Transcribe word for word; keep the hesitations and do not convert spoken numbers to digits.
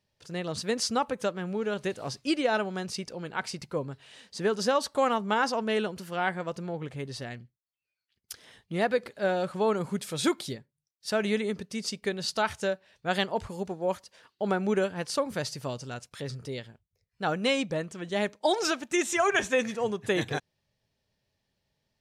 Op de Nederlandse Wind snap ik dat mijn moeder dit als ideale moment ziet om in actie te komen. Ze wilde zelfs Cornald Maas al mailen om te vragen wat de mogelijkheden zijn. Nu heb ik uh, gewoon een goed verzoekje. Zouden jullie een petitie kunnen starten waarin opgeroepen wordt om mijn moeder het Songfestival te laten presenteren? Nou, nee, Bente, want jij hebt onze petitie ook nog steeds niet ondertekend.